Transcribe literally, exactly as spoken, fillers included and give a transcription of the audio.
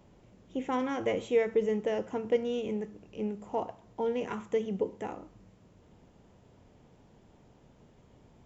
he found out that she represented a company in the in court only after he booked out